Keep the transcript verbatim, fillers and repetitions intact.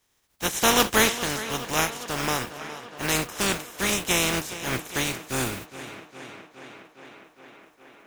The celebrations would last a month and include free games and free food.